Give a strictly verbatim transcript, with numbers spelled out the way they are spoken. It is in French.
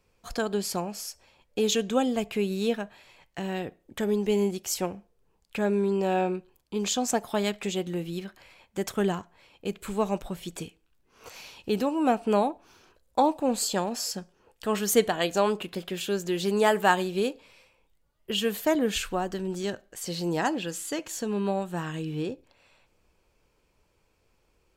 porteur de sens et je dois l'accueillir euh, comme une bénédiction, comme une, euh, une chance incroyable que j'ai de le vivre, d'être là et de pouvoir en profiter. Et donc maintenant, en conscience, quand je sais par exemple que quelque chose de génial va arriver, je fais le choix de me dire « c'est génial, je sais que ce moment va arriver ».